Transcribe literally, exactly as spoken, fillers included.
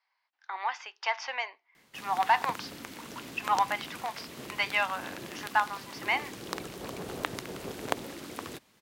Un mois, c'est quatre semaines. Je me rends pas compte. Je me rends pas du tout compte. D'ailleurs, euh, je pars dans une semaine.